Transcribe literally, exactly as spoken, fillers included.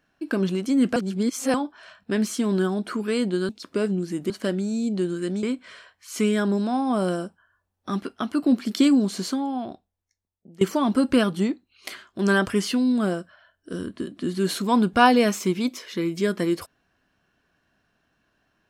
comme je l'ai dit, n'est pas différent, même si on est entouré de notre qui peuvent nous aider, de notre famille, de nos amis. C'est un moment euh, un peu un peu compliqué où on se sent des fois un peu perdu. On a l'impression euh, de, de, de souvent ne pas aller assez vite, j'allais dire d'aller trop